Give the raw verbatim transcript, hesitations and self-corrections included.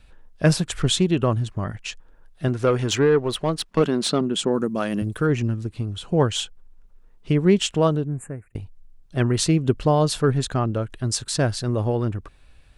Essex proceeded on his march, and though his rear was once put in some disorder by an incursion of the king's horse, he reached London in safety, and received applause for his conduct and success in the whole enterprise.